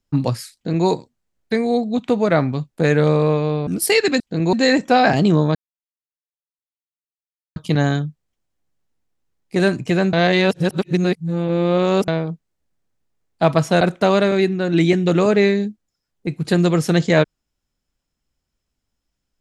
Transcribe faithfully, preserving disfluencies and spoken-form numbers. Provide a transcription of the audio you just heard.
Ambos. Tengo, tengo gusto por ambos, pero no sé, depende. Tengo del estado de ánimo más que nada. ¿Qué tan, qué tan ay, yo estoy viendo a, a pasar harta hora viendo, leyendo lore, escuchando personajes hablar?